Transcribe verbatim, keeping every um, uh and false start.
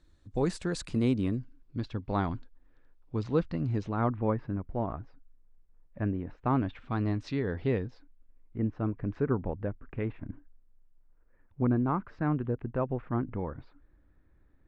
Boisterous Canadian, Mister Blount, was lifting his loud voice in applause, and the astonished financier his, in some considerable deprecation, when a knock sounded at the double front doors.